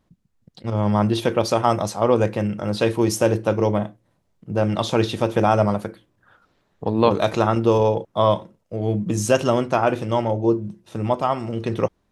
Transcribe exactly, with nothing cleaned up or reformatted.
آه، ما عنديش فكرة بصراحة عن أسعاره، لكن أنا شايفه يستاهل التجربة يعني. ده من أشهر الشيفات في العالم على فكرة. والله. والأكل عنده اه وبالذات لو أنت عارف إن هو موجود في المطعم، ممكن تروح